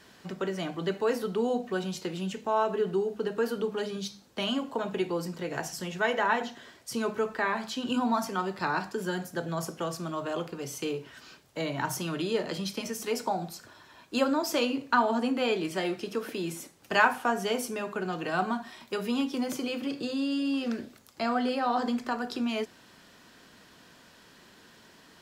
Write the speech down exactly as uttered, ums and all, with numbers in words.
Então, por exemplo, depois do duplo a gente teve gente pobre, o duplo, depois do duplo a gente tem o Como é Perigoso Entregar Sessões de Vaidade, Senhor Procarte e Romance em Nove Cartas, antes da nossa próxima novela que vai ser é, A Senhoria, a gente tem esses três contos. E eu não sei a ordem deles, aí o que que eu fiz? Pra fazer esse meu cronograma, eu vim aqui nesse livro e eu olhei a ordem que tava aqui mesmo.